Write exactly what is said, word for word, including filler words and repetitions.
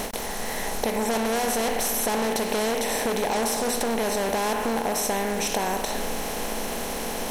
Der Gouverneur selbst sammelte Geld für die Ausrüstung der Soldaten aus seinem Staat.